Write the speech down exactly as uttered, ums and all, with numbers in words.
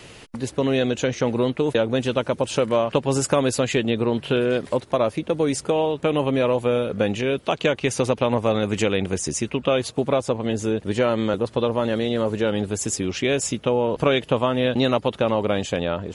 Dysponujemy częścią gruntów. Jak będzie taka potrzeba, to pozyskamy sąsiednie grunty od parafii. To boisko pełnowymiarowe będzie tak, jak jest to zaplanowane w Wydziale Inwestycji. Tutaj współpraca pomiędzy Wydziałem Gospodarowania Mieniem a Wydziałem Inwestycji już jest i to projektowanie nie napotka na ograniczenia.